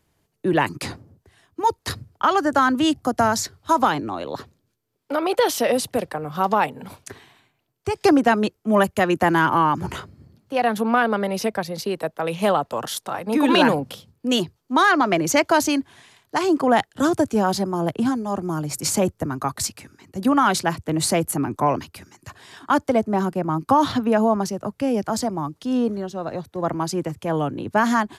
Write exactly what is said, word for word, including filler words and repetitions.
Ylänkö. Mutta aloitetaan viikko taas havainnoilla. No mitä se Ösperkan on havainnut? Tiedätkö mitä mi- mulle kävi tänä aamuna? Tiedän, sun maailma meni sekaisin siitä, että oli helatorstai, niin kuin minunkin. Niin, maailma meni sekaisin. Lähin kuule rautatieasemalle ihan normaalisti seitsemän kaksikymmentä. Juna olisi lähtenyt seitsemän kolmekymmentä. Ajattelin, että menen hakemaan kahvia. Huomasin, että okei, että asema on kiinni. No se johtuu varmaan siitä, että kello on niin vähän.